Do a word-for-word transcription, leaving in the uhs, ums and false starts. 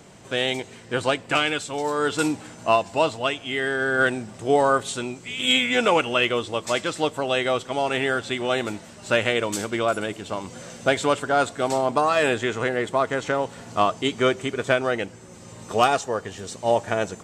thing. There's like dinosaurs and uh, Buzz Lightyear and dwarfs, and you know what Legos look like. Just look for Legos. Come on in here and see William and say hey to him. He'll be glad to make you something. Thanks so much for guys. Come on by, and as usual here on Nate's podcast channel, uh, eat good, keep it a ten ring, and glasswork is just all kinds of